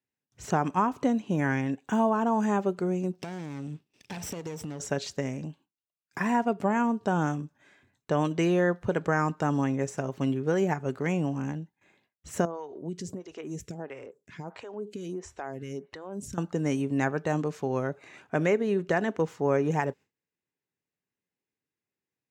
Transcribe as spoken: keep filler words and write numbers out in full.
So I'm often hearing, oh, I don't have a green thumb. I say there's no such thing. I have a brown thumb. Don't dare put a brown thumb on yourself when you really have a green one. So we just need to get you started. How can we get you started doing something that you've never done before? Or maybe you've done it before. You had a